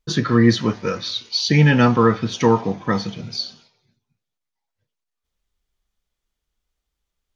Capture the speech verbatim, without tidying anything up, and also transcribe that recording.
agrees with this, seen a number of historical precedents.